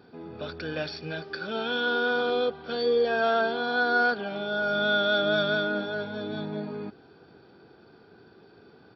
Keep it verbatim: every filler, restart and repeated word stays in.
Baklas na kapalaran.